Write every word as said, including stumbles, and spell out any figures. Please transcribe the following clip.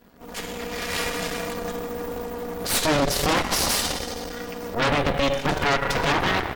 Students next, ready to be put back together.